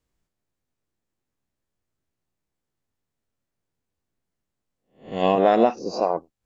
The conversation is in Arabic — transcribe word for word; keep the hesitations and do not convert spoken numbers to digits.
آه لا، لحظة صعبة.